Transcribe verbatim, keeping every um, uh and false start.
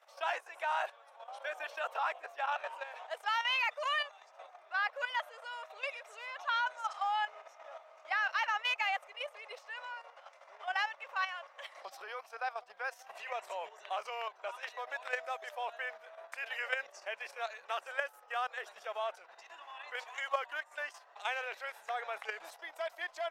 Scheißegal. Spezifischer Tag des Jahres, ey. Es war mega cool. War cool, dass wir so früh gebrüht haben und ja, einfach mega. Jetzt genießen wir die Stimmung und damit gefeiert. Unsere Jungs sind einfach die besten. Fiebertraum. Also, dass ich mal mitleben darf, wie VfB den Titel gewinnt, hätte ich nach den letzten Jahren echt nicht erwartet. Bin überglücklich. Einer der schönsten Tage meines Lebens. Wir spielen seit vier